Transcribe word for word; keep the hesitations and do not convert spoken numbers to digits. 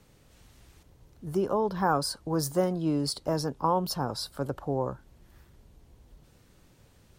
The old house was then used as an almshouse for the poor.